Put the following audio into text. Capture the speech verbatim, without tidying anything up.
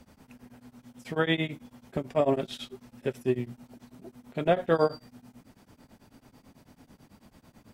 three components. If the connector